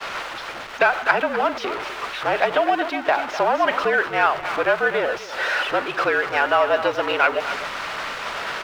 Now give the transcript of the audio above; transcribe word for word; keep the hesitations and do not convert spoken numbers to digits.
That, I don't want to, right? I don't want to do that, so I want to clear it now, whatever it is. Let me clear it now. No, that doesn't mean I won't.